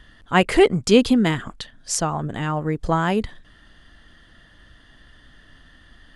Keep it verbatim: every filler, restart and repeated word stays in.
"I couldn't dig him out," Solomon Owl replied.